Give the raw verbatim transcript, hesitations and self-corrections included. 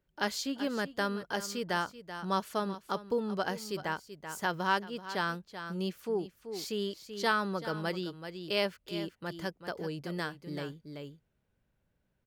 ꯑꯁꯤꯒꯤ ꯃꯇꯝ ꯑꯁꯤꯗ ꯃꯐꯝ ꯑꯄꯨꯝꯕ ꯑꯁꯤꯗ ꯁꯥꯚꯥꯒꯤ ꯆꯥꯡ ꯅꯤꯐꯨ ꯁꯤ ꯆꯥꯝꯃꯒ ꯃꯔꯤ ꯑꯦꯐꯀꯤ ꯃꯊꯛꯇ ꯑꯣꯏꯗꯨꯅ ꯂꯩ꯫